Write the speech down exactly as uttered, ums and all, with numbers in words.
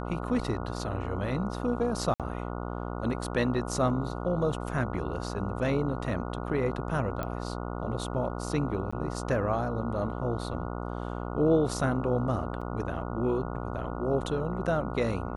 He quitted Saint-Germain's for Versailles, and expended sums almost fabulous in the vain attempt to create a paradise on a spot singularly sterile and unwholesome, all sand or mud, without wood, without water, and without game.